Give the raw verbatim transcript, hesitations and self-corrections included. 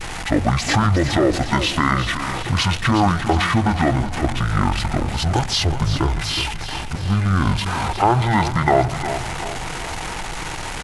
So he's three months off at this stage. He says, Jerry, I should have done it thirty years ago. Isn't that something else? It really is. Angela's been on